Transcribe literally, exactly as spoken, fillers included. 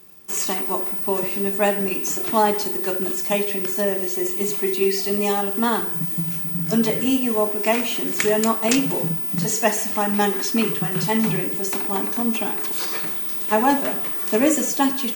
State what proportion of red meat supplied to the government's catering services is produced in the Isle of Man. Under E U obligations, we are not able to specify Manx meat when tendering for supply contracts. However, there is a statute